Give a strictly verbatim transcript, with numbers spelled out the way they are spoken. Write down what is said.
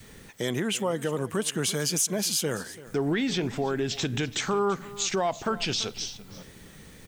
And here's why Governor Pritzker says it's necessary. The reason for it is to deter straw purchases.